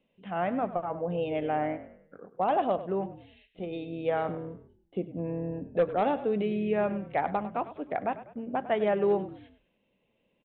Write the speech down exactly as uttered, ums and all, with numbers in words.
Thái mà vào mùa hè này là quá là hợp luôn. Thì um, thì ừm, đợt đó là tôi đi um, cả Bangkok với cả Bat Pattaya luôn.